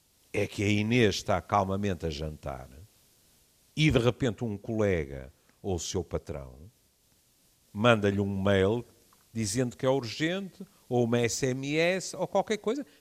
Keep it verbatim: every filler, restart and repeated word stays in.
é que a Inês está calmamente a jantar e de repente um colega ou o seu patrão manda-lhe um mail dizendo que é urgente, ou uma S M S, ou qualquer coisa,